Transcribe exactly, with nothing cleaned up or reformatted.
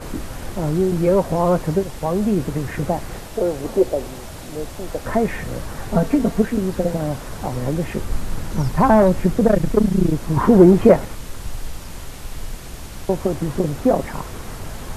啊，因为炎黄是这个黄帝的这个时代，作为武帝本纪的开始啊，这个不是一个偶然的事啊，它是不但是根据古书文献，包括去做的调查。